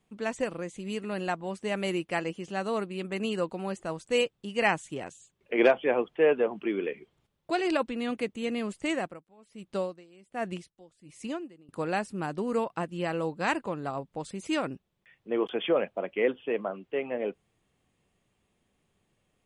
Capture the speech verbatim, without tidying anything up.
Un placer recibirlo en La Voz de América, legislador. Bienvenido. ¿Cómo está usted? Y gracias. Gracias a usted, es un privilegio. ¿Cuál es la opinión que tiene usted a propósito de esta disposición de Nicolás Maduro a dialogar con la oposición? Negociaciones para que él se mantenga en el